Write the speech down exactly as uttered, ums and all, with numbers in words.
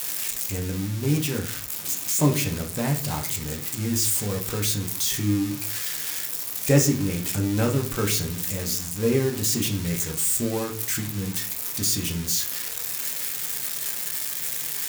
And the major function of that document is for a person to designate another person as their decision maker for treatment decisions